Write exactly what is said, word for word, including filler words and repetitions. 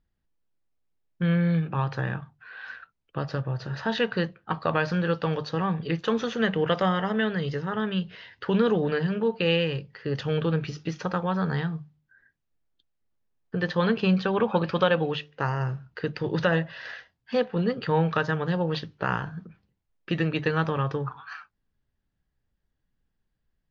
음, 맞아요. 맞아, 맞아. 사실 그, 아까 말씀드렸던 것처럼 일정 수준에 도달하면은 이제 사람이 돈으로 오는 행복의 그 정도는 비슷비슷하다고 하잖아요. 근데 저는 개인적으로 거기 도달해보고 싶다. 그 도달해보는 경험까지 한번 해보고 싶다. 비등비등 하더라도.